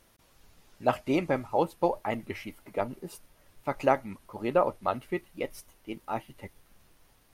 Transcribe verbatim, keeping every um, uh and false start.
Nachdem beim Hausbau einiges schiefgegangen ist, verklagen Corinna und Manfred jetzt den Architekten.